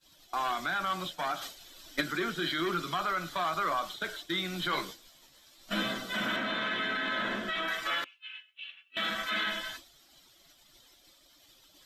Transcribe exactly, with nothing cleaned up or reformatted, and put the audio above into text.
Our man on the spot introduces you to the mother and father of sixteen children.